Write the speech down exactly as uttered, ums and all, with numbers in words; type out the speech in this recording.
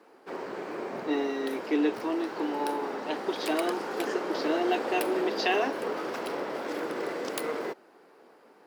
Eh, que le pone como... ¿Has escuchado, has escuchado la carne mechada?